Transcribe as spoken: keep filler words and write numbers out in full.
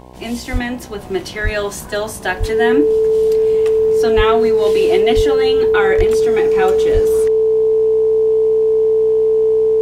Instruments with material still stuck to them. So now we will be initialing our instrument pouches.